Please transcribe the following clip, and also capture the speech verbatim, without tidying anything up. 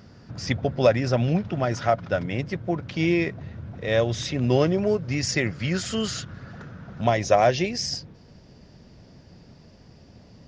se populariza muito mais rapidamente porque é o sinônimo de serviços mais ágeis,